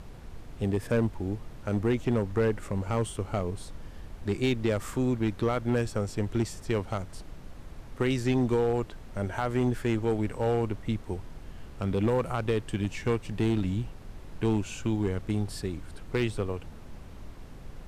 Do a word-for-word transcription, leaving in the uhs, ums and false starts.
in the temple and breaking of bread from house to house, they ate their food with gladness and simplicity of heart, praising God and having favor with all the people. And the Lord added to the church daily those who were being saved. Praise the Lord.